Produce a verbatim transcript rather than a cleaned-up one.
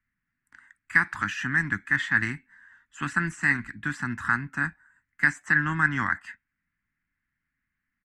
quatre chemin de Cachalet, soixante-cinq, deux cent trente, Castelnau-Magnoac